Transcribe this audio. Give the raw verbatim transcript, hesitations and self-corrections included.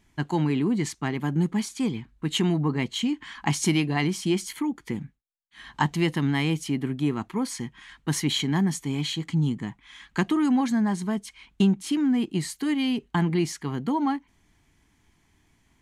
Знакомые люди спали в одной постели. Почему богачи остерегались есть фрукты? Ответом на эти и другие вопросы посвящена настоящая книга, которую можно назвать интимной историей английского дома